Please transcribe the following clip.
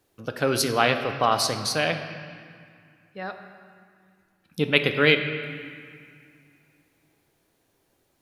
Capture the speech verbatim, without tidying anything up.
The Cozy Life of Ba Sing Se. Yep. You'd make a great